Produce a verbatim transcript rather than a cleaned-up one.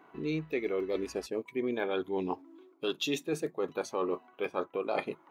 ni integró organización criminal alguno. El chiste se cuenta solo, resaltó Laje.